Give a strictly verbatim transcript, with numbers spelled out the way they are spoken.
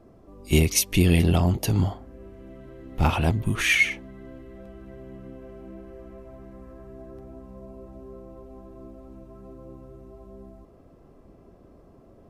et expirez lentement par la bouche.